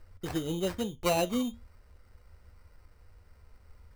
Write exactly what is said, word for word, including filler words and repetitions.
Is it interesting, Daddy?